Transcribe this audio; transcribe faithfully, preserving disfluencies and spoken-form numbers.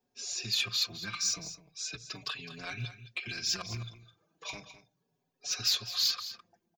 C'est sur son versant septentrional que la Zorn prend sa source.